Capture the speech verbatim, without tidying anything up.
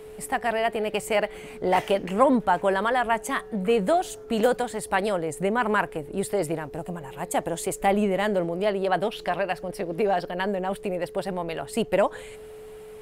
Esta carrera tiene que ser la que rompa con la mala racha de dos pilotos españoles, de Marc Márquez. Y ustedes dirán, pero qué mala racha, pero si está liderando el Mundial y lleva dos carreras consecutivas ganando en Austin y después en Montmeló. Sí, pero